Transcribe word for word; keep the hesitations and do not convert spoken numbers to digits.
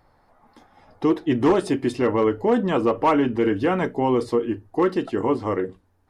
Тут і досі після Великодня запалюють дерев'яне колесо і котять його з гори.